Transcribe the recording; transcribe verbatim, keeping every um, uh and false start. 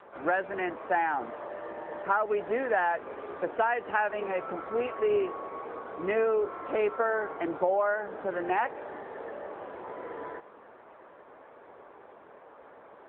resonant sound. How we do that, besides having a completely new taper and bore to the neck,